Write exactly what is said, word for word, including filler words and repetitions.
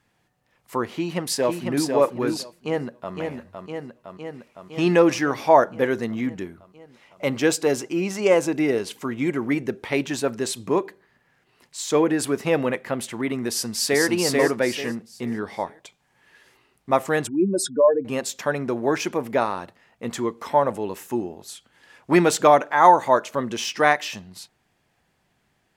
For he himself, he himself knew what knew was in a man. In, in, in, in, he knows your heart better than you do. And just as easy as it is for you to read the pages of this book, so it is with him when it comes to reading the sincerity, sincerity and motivation sincerity. in your heart. My friends, we must guard against turning the worship of God into a carnival of fools. We must guard our hearts from distractions